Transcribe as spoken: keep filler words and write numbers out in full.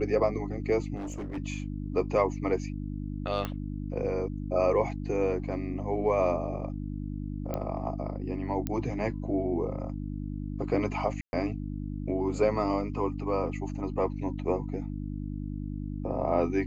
دياب عنده مكان كده اسمه سول بيتش، ده بتاعه في مراسي. اه آه، فروحت آه، كان هو آه، يعني موجود هناك و آه، فكانت حفلة يعني، وزي ما انت قلت بقى شفت ناس بقى بتنط بقى وكده، فدي